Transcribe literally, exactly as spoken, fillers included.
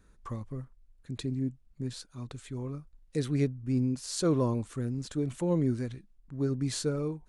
proper, continued Miss Altifiorla, as we had been so long friends, to inform you that it will be so,